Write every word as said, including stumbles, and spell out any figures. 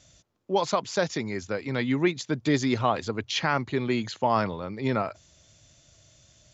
what's upsetting is that, you know, you reach the dizzy heights of a Champions League final and, you know,